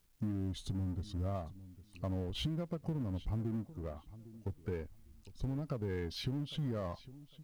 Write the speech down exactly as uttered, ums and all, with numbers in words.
いう質問ですが、あの新型コロナのパンデミックが起こって、その中で資本主義が